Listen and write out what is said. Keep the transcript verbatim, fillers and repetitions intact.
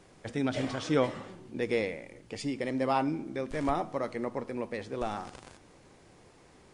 Estic amb la sensació de que, que sí, que anem davant del tema, però que no portem el pes de la,